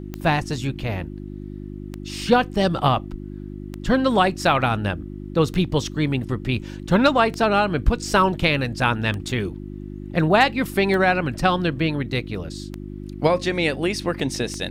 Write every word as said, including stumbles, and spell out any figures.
fast as you can. Shut them up. Turn the lights out on them. Those people screaming for peace. Turn the lights out on them and put sound cannons on them too. And wag your finger at them and tell them they're being ridiculous. Well, Jimmy, at least we're consistent.